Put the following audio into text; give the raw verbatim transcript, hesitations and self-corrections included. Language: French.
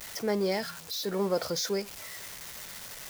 De cette manière, selon votre souhait,